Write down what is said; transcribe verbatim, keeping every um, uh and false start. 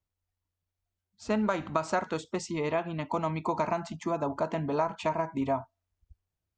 Zenbait basarto espezie eragin ekonomiko garrantzitsua daukaten belar txarrak dira.